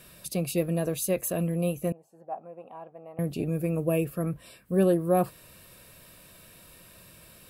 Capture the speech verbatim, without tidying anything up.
You have another six underneath, and this is about moving out of an energy, moving away from really rough